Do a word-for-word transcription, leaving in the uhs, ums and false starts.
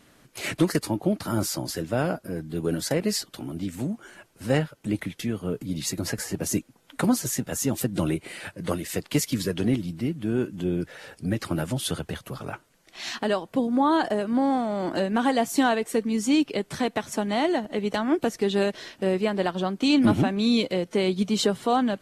Donc cette rencontre a un sens. Elle va de Buenos Aires, autrement dit vous, vers les cultures yiddish. C'est comme ça que ça s'est passé. Comment ça s'est passé en fait dans les dans les fêtes? Qu'est-ce qui vous a donné l'idée de de mettre en avant ce répertoire-là? Alors pour moi, euh, mon euh, ma relation avec cette musique est très personnelle, évidemment, parce que je euh, viens de l'Argentine. Ma mm-hmm. famille était yiddishophone